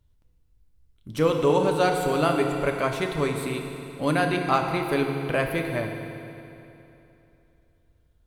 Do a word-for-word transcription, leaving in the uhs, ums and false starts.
ਜੋ ਦੋ ਹਜ਼ਾਰ ਸੋਲਾਂ ਵਿੱਚ ਪ੍ਰਕਾਸ਼ਿਤ ਹੋਈ ਸੀ, ਉਨ੍ਹਾਂ ਦੀ ਆਖਰੀ ਫਿਲਮ 'ਟ੍ਰੈਫਿਕ' ਹੈ।